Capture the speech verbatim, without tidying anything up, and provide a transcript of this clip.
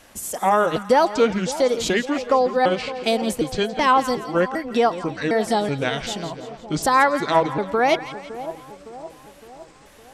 are Delta, who stood at Schaefer's Gold Rush and was the ten thousandth record gilt from Arizona National. The sire was out of bred.